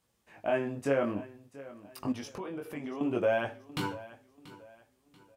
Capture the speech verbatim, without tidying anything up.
And um, I'm just putting the finger under there.